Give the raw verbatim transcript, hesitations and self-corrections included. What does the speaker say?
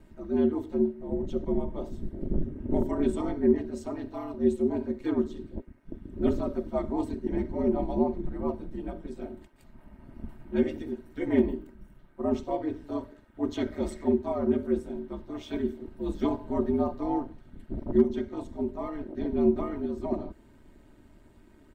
Ja, den här luften har åstadkomma plats. Conformizoim limite sanitare de instrumente chirurgice. Lăsate plagose dimecoi na malante private din aprisen. Leviti dymeni, proștabit të U C K-s kombëtare në prezent, doktor Sherifi, o zgjat koordinator i U C K-s kombëtare deri në ndarjen e zonave.